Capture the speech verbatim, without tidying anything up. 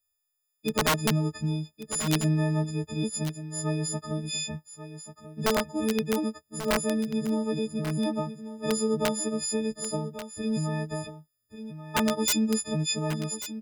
Она очень быстро начала изучать.